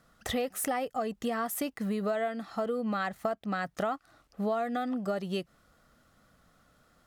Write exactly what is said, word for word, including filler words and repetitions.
थ्रेक्सलाई ऐतिहासिक विवरणहरू मार्फत मात्र वर्णन गरिएको